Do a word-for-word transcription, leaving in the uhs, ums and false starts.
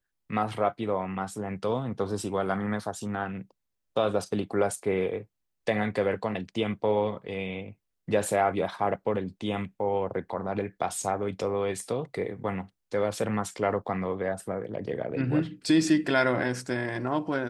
más rápido o más lento. Entonces igual a mí me fascinan todas las películas que tengan que ver con el tiempo, eh, ya sea viajar por el tiempo, recordar el pasado y todo esto, que bueno, te va a ser más claro cuando veas la de la llegada igual. Ujú. Sí, sí, claro. Este, no, pues